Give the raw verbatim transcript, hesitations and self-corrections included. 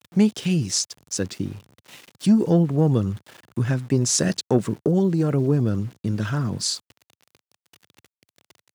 "Make haste," said he, "you old woman, who have been set over all the other women in the house."